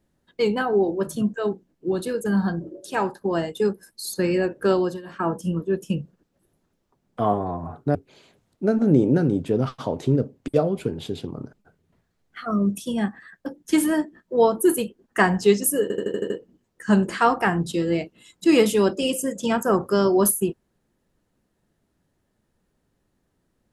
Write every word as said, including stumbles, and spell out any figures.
诶，那我我听歌我就真的很跳脱诶，就谁的歌我觉得好听我就听。哦，那那那你那你觉得好听的标准是什么呢？好听啊！呃其实我自己感觉就是呃很靠感觉的耶。就也许我第一次听到这首歌，我喜